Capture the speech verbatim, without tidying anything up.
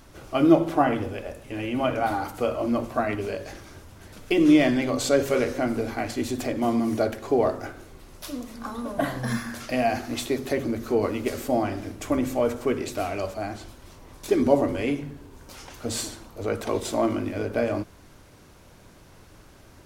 I'm not proud of it. You know, you might laugh, but I'm not proud of it. In the end, they got so far they come to the house, they used to take my mum and dad to court. Oh. Yeah, they used to take them to court and you get a fine. twenty-five quid it started off as. Didn't bother me, because as I told Simon the other day on